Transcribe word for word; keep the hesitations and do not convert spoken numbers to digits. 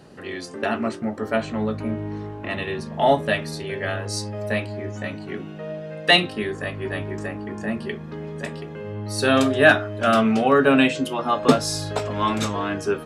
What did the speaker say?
produced that much more professional looking, and it is all thanks to you guys. Thank you, thank you, thank you, thank you, thank you, thank you, thank you, thank you. So yeah, um, more donations will help us along the lines of